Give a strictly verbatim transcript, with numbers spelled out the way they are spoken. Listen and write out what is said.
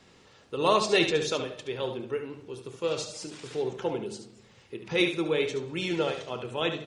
The last NATO summit to be held in Britain was the first since the fall of communism. It paved the way to reunite our divided